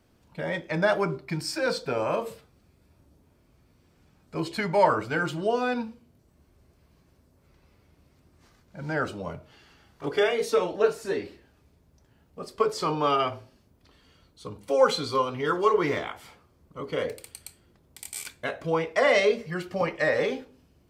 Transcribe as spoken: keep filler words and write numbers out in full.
Okay, and that would consist of those two bars. There's one, and there's one. Okay, so let's see. Let's put some uh, some forces on here. What do we have? Okay, at point A, here's point A.